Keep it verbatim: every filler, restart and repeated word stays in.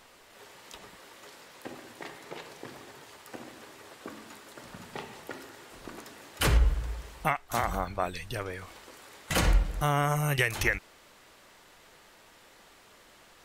Ah, ah, vale, ya veo. Ah, ya entiendo.